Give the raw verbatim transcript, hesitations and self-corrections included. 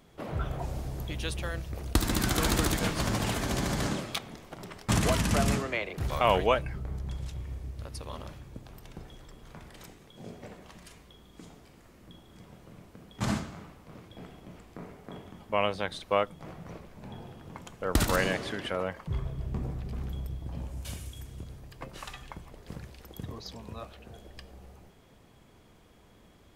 He just turned. One friendly remaining. Oh, oh right. What? That's Havana. Havana's next to Buck. They're right next to each other. There's one left.